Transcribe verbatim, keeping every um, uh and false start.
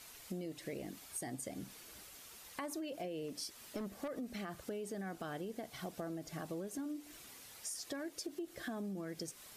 nutrient sensing. As we age, important pathways in our body that help our metabolism start to become more dis-